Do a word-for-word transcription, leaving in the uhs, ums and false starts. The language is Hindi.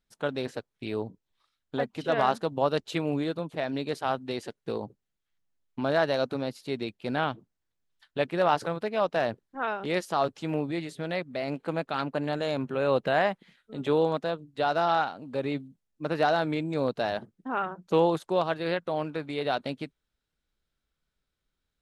भास्कर देख सकती हो। लक्की द अच्छा। भास्कर बहुत अच्छी मूवी है, तुम फैमिली के साथ देख सकते हो। मजा आ जाएगा तुम्हें ऐसी चीज देख के ना। लकी द भास्कर में पता क्या होता है, हाँ। ये साउथ की मूवी है जिसमें ना एक बैंक में काम करने वाला एम्प्लॉय होता है हम्म, जो मतलब ज्यादा गरीब, मतलब ज्यादा अमीर नहीं होता है। हाँ। तो उसको हर जगह से टोंट दिए जाते हैं कि